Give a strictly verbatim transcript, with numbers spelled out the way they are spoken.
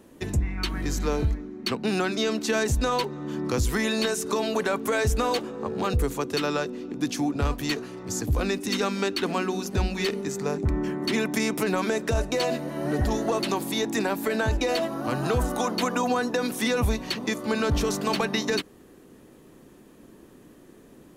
It's like nothing no name choice now. Cause realness come with a price now. A man prefer tell a lie if the truth not pay. It's a vanity and make them a lose them way. It's like real people no make again. No two have no faith in a friend again. Enough good we do want them feel we. If me not trust nobody